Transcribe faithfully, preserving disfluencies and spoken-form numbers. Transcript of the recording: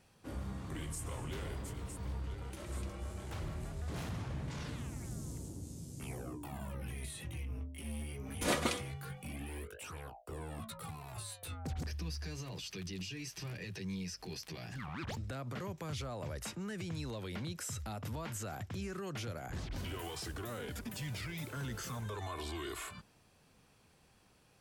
представляет You are listening e-music electro broadcast. Кто сказал, что диджейство — это не искусство? Добро пожаловать на виниловый микс от Вадза и Роджера. Для вас играет диджей Александр Марзуев.